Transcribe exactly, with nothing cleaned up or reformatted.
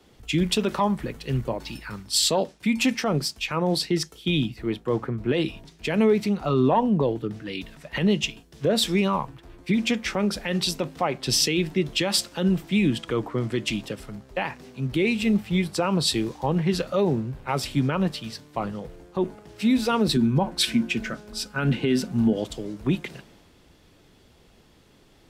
Due to the conflict in body and soul, future Trunks channels his ki through his broken blade, generating a long golden blade of energy. Thus rearmed, future Trunks enters the fight to save the just unfused Goku and Vegeta from death, engage in fused Zamasu on his own as humanity's final hope. Fused Zamasu mocks future Trunks and his mortal weakness.